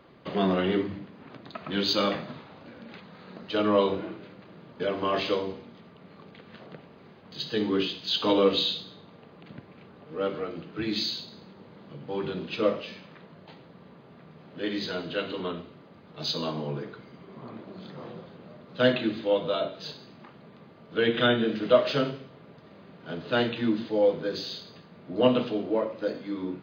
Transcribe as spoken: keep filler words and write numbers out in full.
Rahim, Nirsa, General, Air Marshal, distinguished scholars, Reverend priests of Bowden Church, ladies and gentlemen, Assalamu alaikum. Thank you for that very kind introduction, and thank you for this wonderful work that you